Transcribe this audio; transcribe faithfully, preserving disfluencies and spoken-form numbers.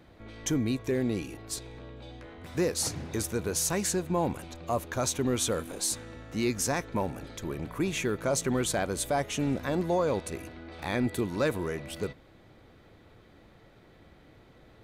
to meet their needs. This is the decisive moment of customer service, the exact moment to increase your customer satisfaction and loyalty and to leverage the